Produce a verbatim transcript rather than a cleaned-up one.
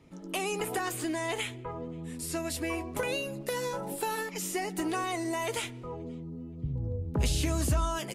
Ain't the stars tonight, so watch me bring the fire, set the night light. Shoes on,